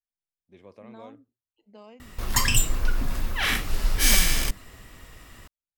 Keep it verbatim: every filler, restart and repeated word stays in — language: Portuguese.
Eles voltaram agora. Não, que doido.